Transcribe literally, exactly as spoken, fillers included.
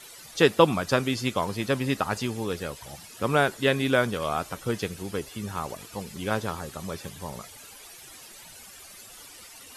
即係都唔係真 V C 講先，真 V C 打招呼嘅時候講。咁咧 Yanny Leung就話特區政府被天下圍攻，而家就係咁嘅情況啦。